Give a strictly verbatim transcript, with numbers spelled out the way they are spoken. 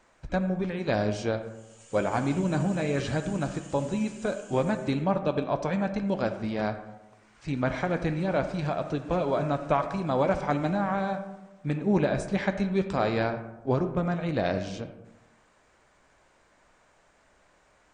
اهتموا بالعلاج، والعاملون هنا يجهدون في التنظيف ومد المرضى بالأطعمة المغذية، في مرحلة يرى فيها أطباء أن التعقيم ورفع المناعة من أولى أسلحة الوقاية وربما العلاج.